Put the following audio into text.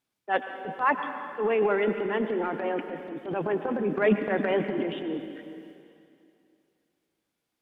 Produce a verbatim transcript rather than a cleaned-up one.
that in fact the way we're implementing our bail system, so that when somebody breaks their bail conditions,